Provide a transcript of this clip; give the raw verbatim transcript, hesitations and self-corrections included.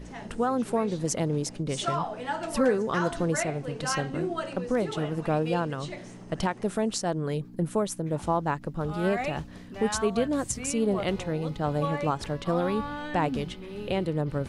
well informed of his enemy's condition, threw, on the twenty-seventh of December, a bridge over the Garigliano, attacked the French suddenly, and forced them to fall back upon Gaeta, which they did not succeed in entering until they had lost artillery, baggage, and a number of